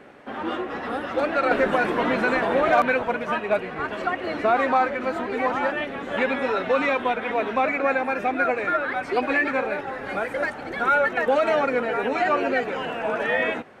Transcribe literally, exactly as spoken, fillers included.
कौन कर रहा है? परमिशन है, आप मेरे को परमिशन दिखा दीजिए। सारी मार्केट में शूटिंग हो रही है, ये बिल्कुल बोलिए आप। मार्केट वाले मार्केट वाले हमारे सामने खड़े हैं, कंप्लेंट कर रहे हैं। कौन है ऑर्गेनाइजर?